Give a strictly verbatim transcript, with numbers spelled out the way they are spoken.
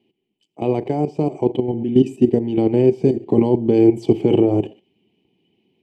Alla Casa Automobilistica Milanese conobbe Enzo Ferrari.